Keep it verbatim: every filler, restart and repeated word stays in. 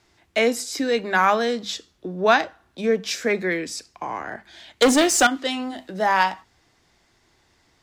is to acknowledge what your triggers are. Is there something that